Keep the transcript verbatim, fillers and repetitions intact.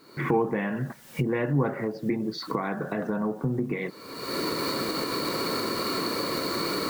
Before then, he led what has been described as an openly gay life.